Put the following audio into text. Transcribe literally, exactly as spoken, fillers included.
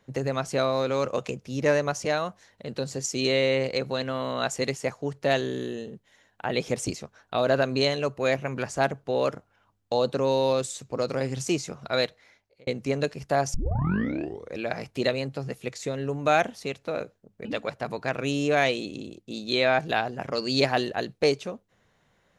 sientes demasiado dolor o que tira demasiado, entonces sí es, es bueno hacer ese ajuste al, al ejercicio. Ahora también lo puedes reemplazar por otros, por otros ejercicios. A ver, entiendo que estás en los estiramientos de flexión lumbar, ¿cierto? Que te acuestas boca arriba y, y llevas la- las rodillas al, al pecho.